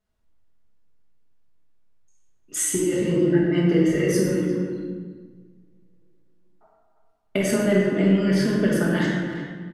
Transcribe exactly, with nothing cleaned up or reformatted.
Sí, definitivamente, es- eso es, eso es, un es un personaje.